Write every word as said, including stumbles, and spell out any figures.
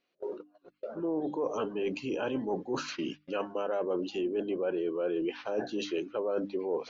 Nubwo Amge ari mugufi, nyamara ababyeyi be ni barebare bihagije nk'abandi bose.